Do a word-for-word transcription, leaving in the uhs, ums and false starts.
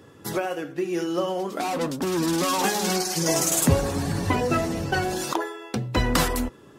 Rather be alone, rather be alone.